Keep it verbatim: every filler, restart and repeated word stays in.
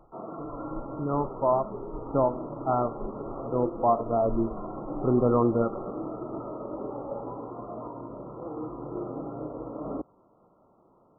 No car shops have no car value printed on them.